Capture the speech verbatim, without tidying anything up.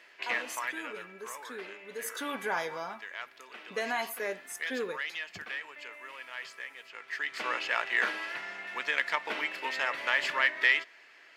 I was screwing the screw with a screwdriver. Then I said, screw it. It rained yesterday, which is a really nice thing. It's a treat for us out here. Within a couple weeks, we'll have nice ripe dates.